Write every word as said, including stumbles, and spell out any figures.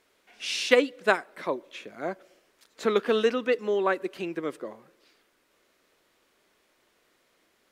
shape that culture to look a little bit more like the kingdom of God.